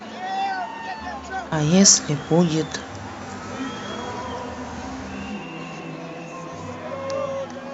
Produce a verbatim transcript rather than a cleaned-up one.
А если будет?